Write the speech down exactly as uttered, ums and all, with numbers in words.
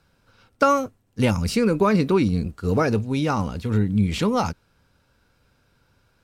当两性的关系都已经格外的不一样了，就是女生啊